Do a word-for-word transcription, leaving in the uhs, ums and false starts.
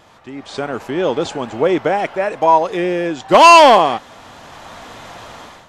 Deep center field. This one's way back. That ball is gone.